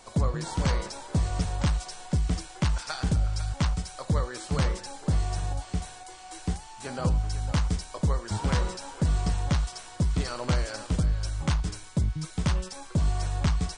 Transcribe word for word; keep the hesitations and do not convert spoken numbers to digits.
Aquarius Wayne. Aquarius Wayne. You know, Aquarius Wayne. Piano Man.